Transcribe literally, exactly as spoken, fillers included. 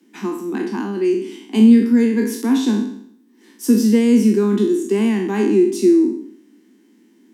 health and vitality, and your creative expression. So today, as you go into this day, I invite you to